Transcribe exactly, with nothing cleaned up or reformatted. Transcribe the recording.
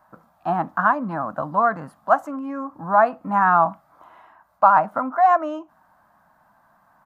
And I know the Lord is blessing you right now. Bye from Grammy.